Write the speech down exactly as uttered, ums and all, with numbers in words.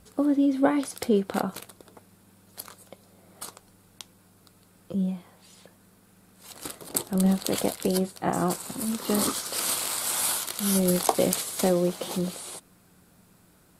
Oh, these rice paper. Yes. I'm going to have to get these out and just move this so we can